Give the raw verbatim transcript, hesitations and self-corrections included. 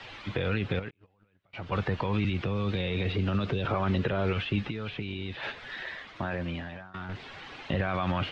Y peor y peor. Y luego el pasaporte COVID y todo, que, que si no, no te dejaban entrar a los sitios y... Madre mía, era... Era, vamos,